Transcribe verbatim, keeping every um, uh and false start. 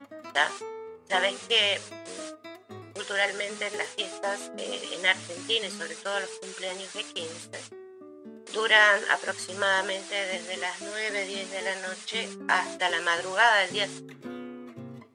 ¿tá? Sabés que culturalmente en las fiestas eh, en Argentina y sobre todo los cumpleaños de quince duran aproximadamente desde las nueve, diez de la noche hasta la madrugada del día.